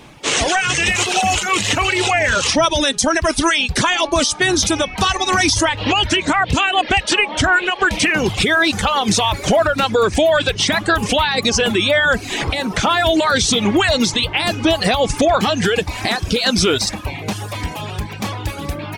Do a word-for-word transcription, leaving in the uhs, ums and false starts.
Around and into the wall goes Cody Ware. Trouble in turn number three. Kyle Busch spins to the bottom of the racetrack. Multi-car pilot exiting turn number two. Here he comes off quarter number four. The checkered flag is in the air, and Kyle Larson wins the Advent Health four hundred at Kansas.